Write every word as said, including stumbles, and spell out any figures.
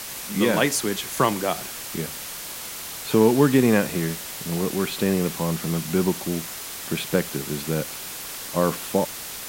the yeah. light switch from God. Yeah. So what we're getting at here, and what we're standing upon from a biblical perspective, is that our fa-